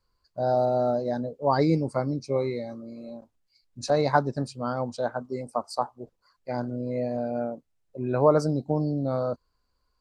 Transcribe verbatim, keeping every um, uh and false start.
آه يعني واعيين وفاهمين شويه يعني. مش اي حد تمشي معاه، ومش اي حد ينفع تصاحبه يعني. آه اللي هو لازم يكون